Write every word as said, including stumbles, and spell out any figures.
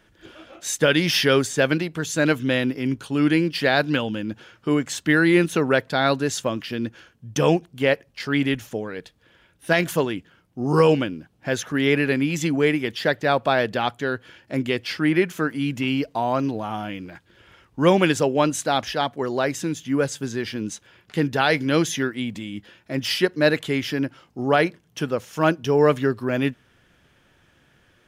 Studies show seventy percent of men, including Chad Millman, who experience erectile dysfunction, don't get treated for it. Thankfully, Roman has created an easy way to get checked out by a doctor and get treated for E D online. Roman is a one-stop shop where licensed U S physicians can diagnose your E D and ship medication right to the front door of your Greenwich.